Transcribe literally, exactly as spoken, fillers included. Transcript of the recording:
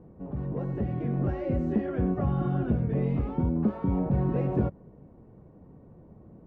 What's taking place here in front of me?